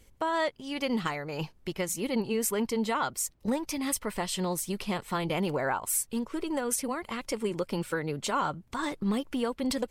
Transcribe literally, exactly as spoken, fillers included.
But you didn't hire me because you didn't use LinkedIn Jobs. LinkedIn has professionals you can't find anywhere else, including those who aren't actively looking for a new job, but might be open to the